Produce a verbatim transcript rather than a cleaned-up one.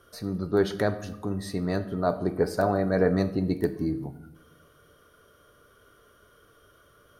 máximo de dois campos de conhecimento na aplicação é meramente indicativo.